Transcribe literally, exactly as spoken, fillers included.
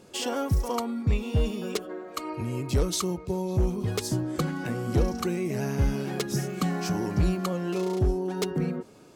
Shine for me. Need your support and your prayers. Show me my love.